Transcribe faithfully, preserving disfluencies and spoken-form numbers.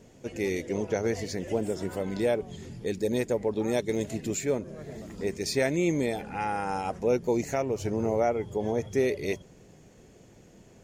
Que, que muchas veces se encuentra sin familiar, el tener esta oportunidad que una institución este, se anime a poder cobijarlos en un hogar como este, este